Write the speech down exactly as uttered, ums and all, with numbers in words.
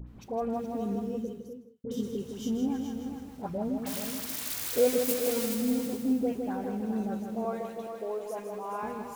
Colo no início, tinha, tá bom? Ele ficou lindo, impecável, meninas. Olha que coisa mais